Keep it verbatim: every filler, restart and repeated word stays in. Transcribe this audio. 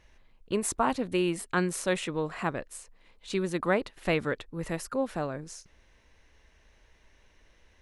In spite of these unsociable habits, she was a great favourite with her schoolfellows.